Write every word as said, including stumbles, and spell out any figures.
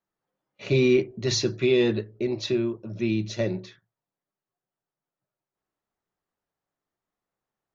He disappeared into the tent.